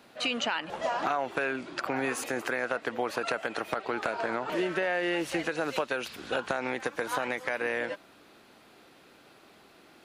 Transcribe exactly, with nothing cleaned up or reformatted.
cinci ani. A, un fel cum este în străinătate bursa cea pentru facultate, nu? Ideea este interesantă, poate ajuta anumite persoane care